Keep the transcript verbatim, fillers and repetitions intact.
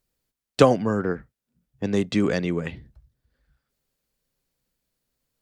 Don't murder. And they do anyway.